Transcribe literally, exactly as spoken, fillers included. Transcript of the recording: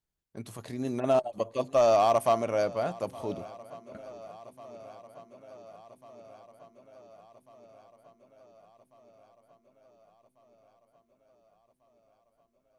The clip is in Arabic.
انتوا فاكرين ان انا بطلت اعرف اعمل راب؟ ها طب خدوا.